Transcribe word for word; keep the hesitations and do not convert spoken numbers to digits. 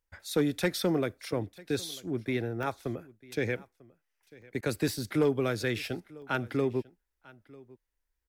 So you take someone like Trump, this would be an anathema to him, because this is globalization and global